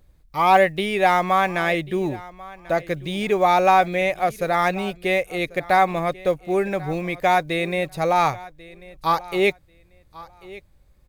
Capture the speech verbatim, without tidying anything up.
R D Ramanaidu तकदीरवालामे असरानीकेँ एकटा महत्वपूर्ण भूमिका देने छलाह आ एक